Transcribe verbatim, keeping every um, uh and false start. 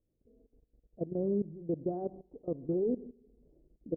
Amazed the depth of grace, the